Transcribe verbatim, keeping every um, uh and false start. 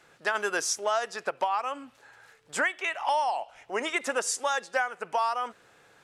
down to the sludge at the bottom. Drink it all. When you get to the sludge down at the bottom,